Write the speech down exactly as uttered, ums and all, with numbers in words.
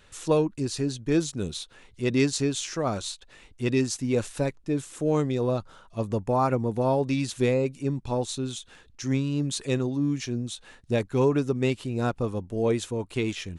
Float is his business. It is his trust. It is the effective formula of the bottom of all these vague impulses, dreams, and illusions that go to the making up of a boy's vocation.